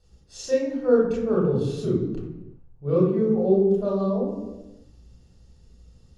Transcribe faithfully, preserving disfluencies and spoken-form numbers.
Sing her turtle soup, will you, old fellow?